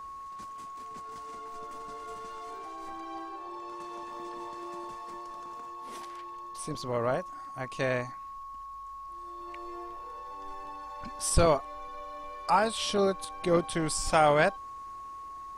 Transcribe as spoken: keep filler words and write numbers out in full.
Seems about right. Okay. So I should go to Sauet